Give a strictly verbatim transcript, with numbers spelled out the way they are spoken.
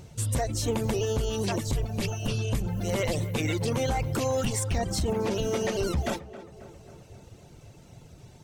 Touching me, touching me, yeah. It do me like oh, he's catching me.